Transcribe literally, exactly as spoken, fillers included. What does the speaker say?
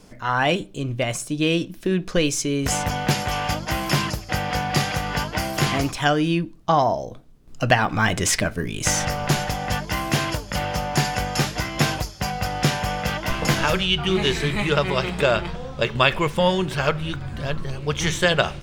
I investigate food places and tell you all about my discoveries. How do you do this? You have like uh, like microphones? How do you? How, what's your setup?